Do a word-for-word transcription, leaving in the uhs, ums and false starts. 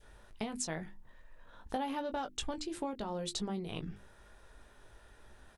Answer: that I have about twenty-four dollars to my name.